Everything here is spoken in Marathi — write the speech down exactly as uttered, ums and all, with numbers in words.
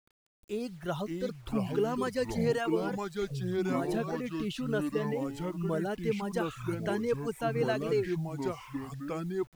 एक ग्राहक तर थुंकला माझ्या चेहऱ्यावर. माझ्याकडे टिश्यू नसल्याने मला ते माझ्या हाताने पुसावे लागले.